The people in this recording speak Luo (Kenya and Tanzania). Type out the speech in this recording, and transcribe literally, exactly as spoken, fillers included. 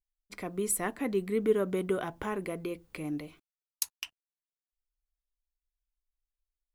kabisa ka digri biro bedo apar gadek kende.